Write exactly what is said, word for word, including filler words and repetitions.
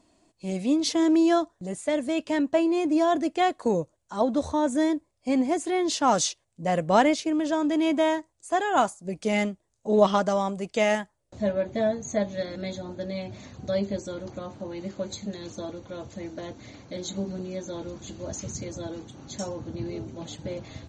هێڤین شامیۆ لەسەر vê کەمپەینê diyar dike ku ew dixwazin hin hizrên şaş derbarê şîrmijandinê de sererast bikin û wiha dewam dike. Perwerde ser mejandinê dayîkê zarok rav hewêrî xwe çin zarok rav taybet ji bo bûniyê zarok ji bo esasiyê zarok çawa bûnî wê baş bê